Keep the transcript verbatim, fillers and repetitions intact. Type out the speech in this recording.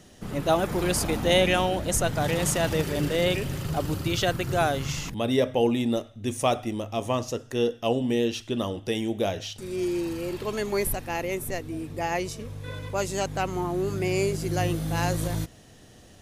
Então é por isso que teriam essa carência de vender a botija de gás. Maria Paulina de Fátima avança que há um mês que não tem o gás. E entrou mesmo essa carência de gás, hoje já estamos há um mês lá em casa.